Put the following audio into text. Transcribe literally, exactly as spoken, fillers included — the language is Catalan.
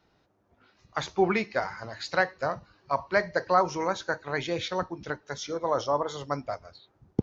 Es publica, en extracte, el plec de clàusules que regeixen la contractació de les obres esmentades.